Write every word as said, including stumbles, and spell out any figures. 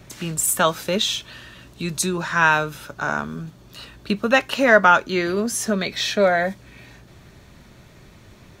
being selfish. You do have um, people that care about you, so make sure